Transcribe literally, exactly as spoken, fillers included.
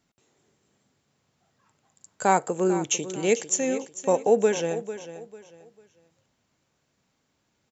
как выучить лекцию по обж